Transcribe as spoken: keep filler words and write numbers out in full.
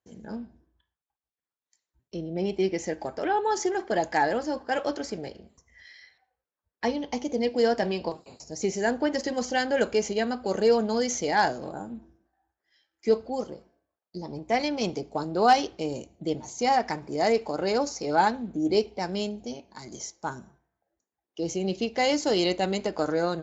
¿no? El email tiene que ser corto. Ahora vamos a hacerlos por acá. A ver, vamos a buscar otros emails. Hay, un, hay que tener cuidado también con esto. Si se dan cuenta, estoy mostrando lo que se llama correo no deseado. ¿eh? ¿Qué ocurre? Lamentablemente, cuando hay eh, demasiada cantidad de correos, se van directamente al spam. ¿Qué significa eso? Directamente al correo